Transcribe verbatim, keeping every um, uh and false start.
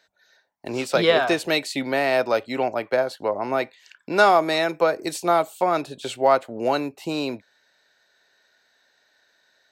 And he's like, yeah. if this makes you mad, like, you don't like basketball. I'm like, no, man, but it's not fun to just watch one team